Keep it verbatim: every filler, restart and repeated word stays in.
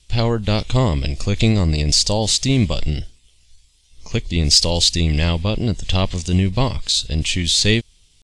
powered dot com and clicking on the Install Steam button. Click the Install Steam Now button at the top of the new box and choose Save